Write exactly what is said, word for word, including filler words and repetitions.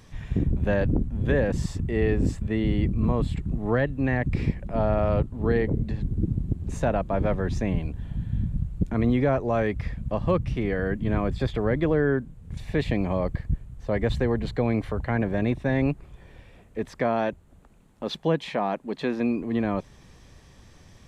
that this is the most redneck uh, rigged setup I've ever seen. I mean, you got like a hook here, you know, it's just a regular fishing hook, so I guess they were just going for kind of anything. It's got a split shot, which isn't, you know,